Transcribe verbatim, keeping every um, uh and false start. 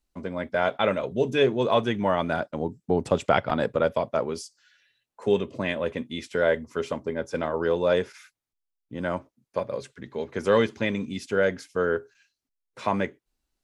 something like that. I don't know. We'll dig. We'll I'll dig more on that, and we'll we'll touch back on it. But I thought that was cool to plant like an Easter egg for something that's in our real life. You know, thought that was pretty cool because they're always planting Easter eggs for comic